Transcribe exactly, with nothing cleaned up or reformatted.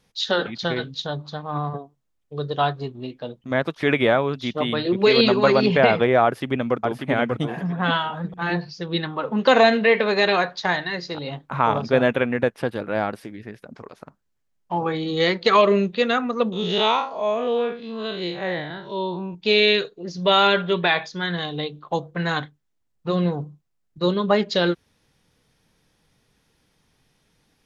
अच्छा जीत अच्छा गई। अच्छा अच्छा, हाँ। गुजरात जीत गई कल। मैं तो चिढ़ गया वो अच्छा जीती, भाई, क्योंकि वो वही नंबर वन वही पे है। आ गई, आरसीबी नंबर दो पे आ गई। हाँ, आरसीबी नंबर, उनका रन रेट वगैरह अच्छा है ना, इसीलिए हाँ थोड़ा उनका सा। नेट रन रेट अच्छा चल रहा है आरसीबी से इस टाइम थोड़ा सा। और वही है कि, और उनके ना मतलब गुजरात और ये है, उनके इस बार जो बैट्समैन है, लाइक ओपनर, दोनों दोनों भाई चल